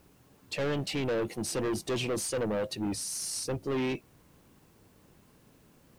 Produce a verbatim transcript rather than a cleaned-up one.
Tarantino considers digital cinema to be simply